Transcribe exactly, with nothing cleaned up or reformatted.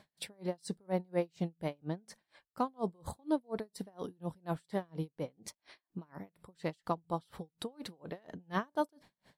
Australia Superannuation Payment, kan al begonnen worden terwijl u nog in Australië bent, maar het proces kan pas voltooid worden nadat het